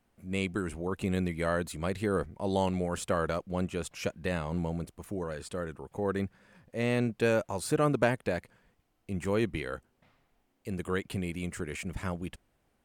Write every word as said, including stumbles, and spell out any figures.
neighbors working in their yards. You might hear a lawnmower start up. One just shut down moments before I started recording. And uh, I'll sit on the back deck, enjoy a beer in the great Canadian tradition of how we